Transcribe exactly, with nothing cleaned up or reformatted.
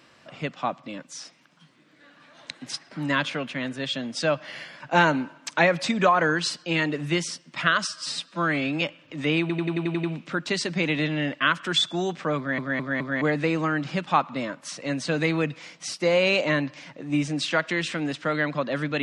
a hip-hop dance. It's natural transition. So um, I have two daughters, and this past spring, they participated in an after-school program where they learned hip-hop dance. And so they would stay, and these instructors from this program called Everybody